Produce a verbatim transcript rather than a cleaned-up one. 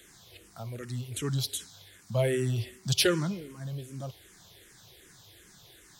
I'm already introduced by the chairman. My name is Indal.